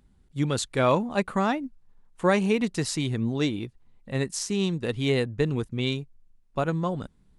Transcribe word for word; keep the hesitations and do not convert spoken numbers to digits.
"You must go?" I cried, for I hated to see him leave, and it seemed that he had been with me but a moment.